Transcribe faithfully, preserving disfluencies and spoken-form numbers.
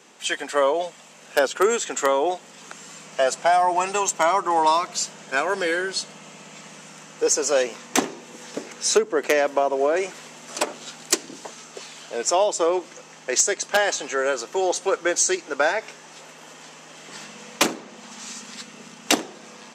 Traction control, has cruise control, has power windows, power door locks, power mirrors. This is a super cab, by the way, and it's also a six passenger. It has a full split bench seat in the back.